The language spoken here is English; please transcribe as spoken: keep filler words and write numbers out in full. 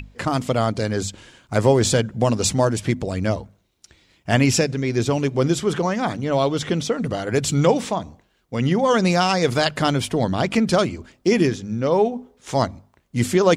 confidant and is, I've always said, one of the smartest people I know. And he said to me, there's only, when this was going on, you know, I was concerned about it. It's no fun. When you are in the eye of that kind of storm, I can tell you, it is no fun. You feel like